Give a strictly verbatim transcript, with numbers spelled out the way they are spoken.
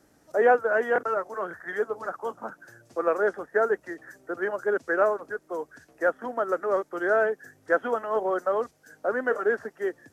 Ahí andan, ahí andan algunos escribiendo algunas cosas por las redes sociales que tendríamos que haber esperado, ¿no es cierto?, que asuman las nuevas autoridades, que asuman el nuevo gobernador. A mí me parece que